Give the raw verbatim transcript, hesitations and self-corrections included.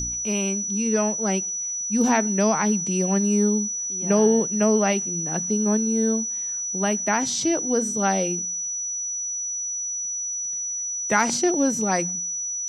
and you don't like you have no I D on you, yeah. no no like nothing on you. Like that shit was like that shit was like